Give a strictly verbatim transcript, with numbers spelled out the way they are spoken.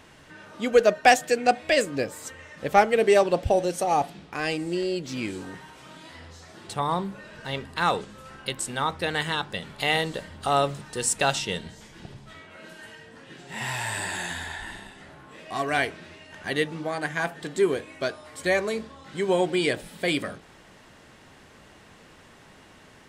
You were the best in the business. If I'm gonna be able to pull this off, I need you. Tom, I'm out. It's not gonna happen. End of discussion. Alright, I didn't want to have to do it, but Stanley, you owe me a favor.